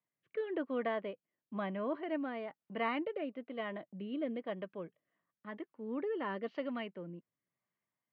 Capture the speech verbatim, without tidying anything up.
Discount കൂടാതെ മനോഹരമായ branded ഐറ്റത്തിലാണ് deal എന്ന് കണ്ടപ്പോൾ അത് കൂടുതൽ ആകർഷകമായി തോന്നി.